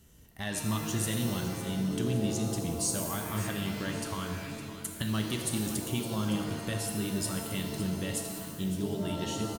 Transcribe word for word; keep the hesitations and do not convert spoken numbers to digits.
as much as anyone in doing these interviews, so I, I'm having a great time. And my gift to you is to keep lining up the best leaders I can to invest in your leadership.